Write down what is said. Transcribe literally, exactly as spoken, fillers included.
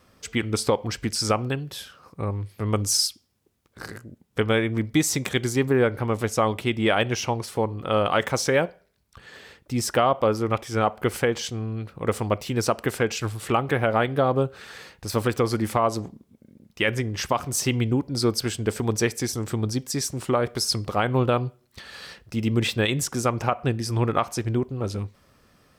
Spiel und das Dortmund-Spiel zusammennimmt. Ähm, wenn man es wenn man irgendwie ein bisschen kritisieren will, dann kann man vielleicht sagen, okay, die eine Chance von äh, Alcacer, die es gab, also nach dieser abgefälschten oder von Martinez abgefälschten Flanke, Hereingabe, das war vielleicht auch so die Phase, die einzigen schwachen zehn Minuten, so zwischen der fünfundsechzigsten und fünfundsiebzigsten vielleicht bis zum drei null dann, die die Münchner insgesamt hatten in diesen hundertachtzig Minuten, also